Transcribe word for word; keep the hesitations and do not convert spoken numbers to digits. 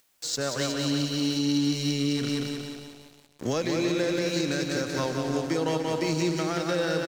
سعير وللذين كفروا بربهم عذاب